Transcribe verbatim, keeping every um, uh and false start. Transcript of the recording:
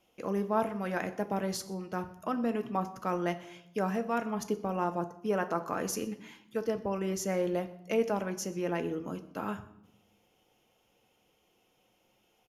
oli varmoja, että pariskunta on mennyt matkalle ja he varmasti palaavat vielä takaisin, joten poliiseille ei tarvitse vielä ilmoittaa.